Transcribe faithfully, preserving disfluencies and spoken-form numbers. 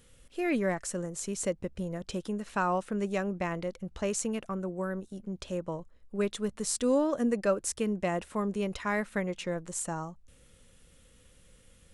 "Here, Your Excellency," said Peppino, taking the fowl from the young bandit and placing it on the worm-eaten table, which, with the stool and the goatskin bed, formed the entire furniture of the cell.